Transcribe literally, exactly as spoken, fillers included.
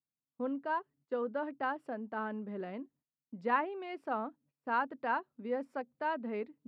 हुनका चौदह टा सन्तान भेलनि, जाहिमे सँ सात टा वयस्कता धरि